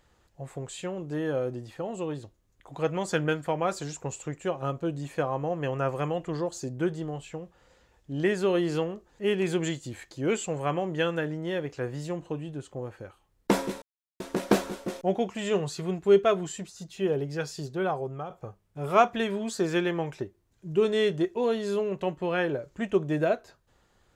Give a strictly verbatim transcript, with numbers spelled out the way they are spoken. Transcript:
en fonction des, euh, des différents horizons. Concrètement, c'est le même format, c'est juste qu'on structure un peu différemment, mais on a vraiment toujours ces deux dimensions, les horizons et les objectifs, qui eux sont vraiment bien alignés avec la vision produit de ce qu'on va faire. En conclusion, si vous ne pouvez pas vous substituer à l'exercice de la roadmap, rappelez-vous ces éléments clés. Donnez des horizons temporels plutôt que des dates.